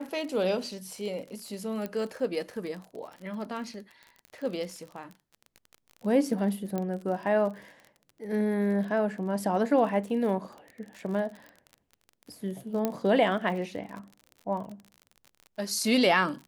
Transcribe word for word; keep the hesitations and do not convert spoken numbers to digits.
非主流时期许嵩的歌特别特别火，然后当时特别喜欢。我也喜欢许嵩的歌，还有嗯还有什么，小的时候我还听那种什么许嵩何良还是谁啊忘了，呃徐良